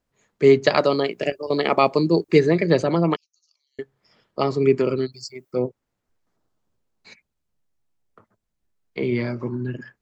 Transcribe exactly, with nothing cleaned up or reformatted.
Becak atau naik trek atau naik apapun tuh biasanya kerjasama sama langsung diturunin di situ. Iya bener.